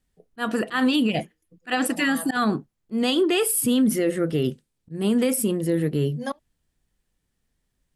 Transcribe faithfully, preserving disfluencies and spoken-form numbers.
Não, pois- amiga, pra você ter Exato. noção, nem The Sims eu joguei. Nem The Sims eu joguei.